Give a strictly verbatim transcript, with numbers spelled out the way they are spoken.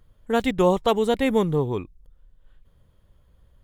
ৰাতি দহটা বজাতেই বন্ধ হ'ল।